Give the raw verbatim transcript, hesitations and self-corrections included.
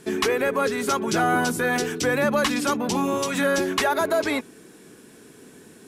Fais les positions pour danser, fais les positions pour bouger. Viens quand t'as